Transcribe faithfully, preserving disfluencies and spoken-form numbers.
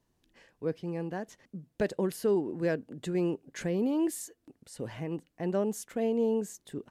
working on that. But also we are doing trainings, so hand, hand-on trainings to